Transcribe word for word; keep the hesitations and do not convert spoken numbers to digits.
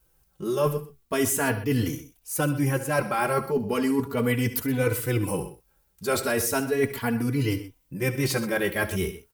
Love पैसा डिल्ली सन् दुई हजार बाह्रको बलिउड कमेडी थ्रिलर फिल्म हो जसलाई सञ्जय खान्डुरीले निर्देशन गरेका थिए।